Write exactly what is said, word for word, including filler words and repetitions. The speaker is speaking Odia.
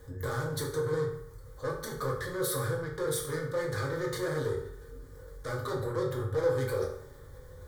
ଡାନ୍ ଯେତେବେଳେ ଅତି କଠିନ ଶହେ ମିଟର ସ୍ପ୍ରିଣ୍ଟ ପାଇଁ ଧାଡ଼ିରେ ଠିଆ ହେଲେ, ତାଙ୍କ ଗୋଡ଼ ଦୁର୍ବଳ ହୋଇଗଲା।